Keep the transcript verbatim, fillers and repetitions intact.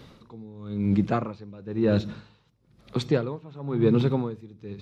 como en guitarras, en baterías. Hostia, lo hemos pasado muy bien, no sé cómo decirte.